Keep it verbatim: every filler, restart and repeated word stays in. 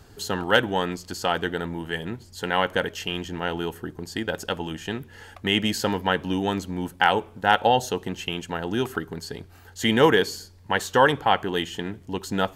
Some red ones decide they're going to move in, so now I've got a change in my allele frequency. That's evolution. Maybe some of my blue ones move out. That also can change my allele frequency. So you notice my starting population looks nothing